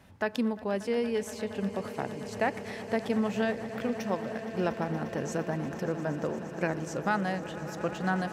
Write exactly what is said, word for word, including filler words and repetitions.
W takim układzie jest się czym pochwalić, tak? Takie może kluczowe dla Pana te zadania, które będą realizowane czy rozpoczynane